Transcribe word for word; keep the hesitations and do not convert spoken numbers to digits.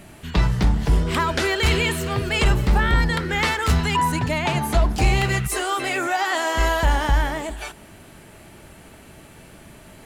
How really is for me to find a man who thinks he can, so give it to me right.